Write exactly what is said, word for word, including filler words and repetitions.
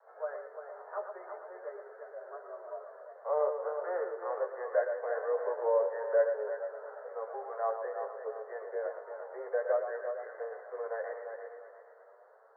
Uh, pretty big. You know, let's get back to playing real football, getting back to, you know, moving out there, so getting back, being back out there, feeling that energy.